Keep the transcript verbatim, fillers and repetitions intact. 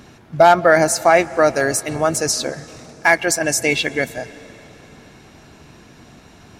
Bamber has five brothers and one sister, actress Anastasia Griffith.